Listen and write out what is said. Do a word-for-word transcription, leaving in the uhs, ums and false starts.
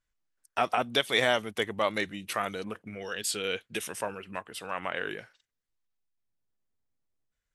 I, I definitely have been thinking about maybe trying to look more into different farmers markets around my area.